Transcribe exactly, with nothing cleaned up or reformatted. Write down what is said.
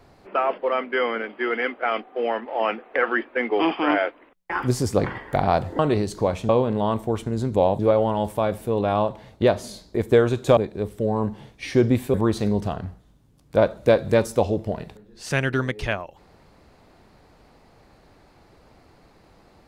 Stop what I'm doing and do an impound form on every single mm-hmm. scratch. This is like bad. On to his question. Oh, and law enforcement is involved. Do I want all five filled out? Yes. If there's a tow, the form should be filled every single time. That, that, that's the whole point. Senator McKell.